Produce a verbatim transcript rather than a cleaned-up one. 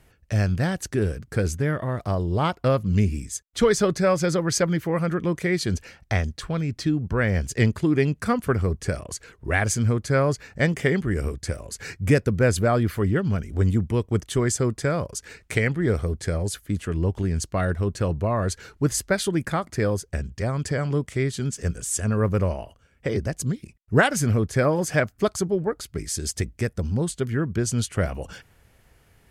And that's good, because there are a lot of me's. Choice Hotels has over seventy-four hundred locations and twenty-two brands, including Comfort Hotels, Radisson Hotels, and Cambria Hotels. Get the best value for your money when you book with Choice Hotels. Cambria Hotels feature locally inspired hotel bars with specialty cocktails and downtown locations in the center of it all. Hey, that's me. Radisson Hotels have flexible workspaces to get the most of your business travel.